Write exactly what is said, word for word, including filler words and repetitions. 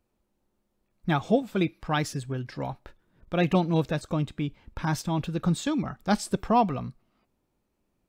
Now, hopefully prices will drop, but I don't know if that's going to be passed on to the consumer. That's the problem.